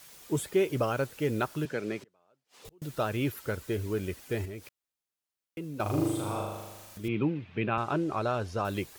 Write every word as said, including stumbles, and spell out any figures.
उसके इबारत के नक़्ल करने के बाद खुद तारीफ़ करते हुए लिखते हैं कि इन्नहु सहा लीलुम बिनाअन अला ज़ालिक